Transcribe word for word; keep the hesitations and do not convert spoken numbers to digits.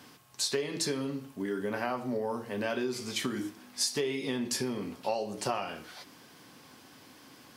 stay in tune. We are going to have more, and that is the truth. Stay in tune all the time.